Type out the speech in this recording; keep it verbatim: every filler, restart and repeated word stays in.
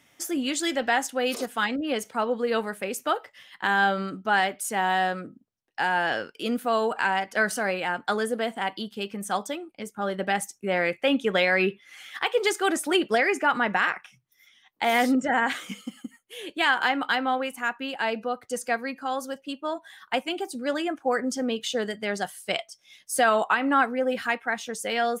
Usually the best way to find me is probably over Facebook, um, but um, uh, info at, or sorry, uh, Elizabeth at E K Consulting is probably the best there. Thank you, Larry. I can just go to sleep. Larry's got my back. And uh, yeah, I'm, I'm always happy. I book discovery calls with people. I think it's really important to make sure that there's a fit. So I'm not really high pressure sales.